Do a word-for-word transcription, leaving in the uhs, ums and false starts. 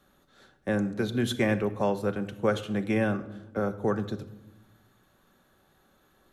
And this new scandal calls that into question again, uh, according to the